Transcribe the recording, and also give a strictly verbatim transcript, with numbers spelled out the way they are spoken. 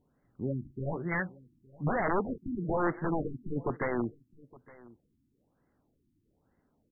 Yeah, yeah. Yeah, we'll just see more for the things that they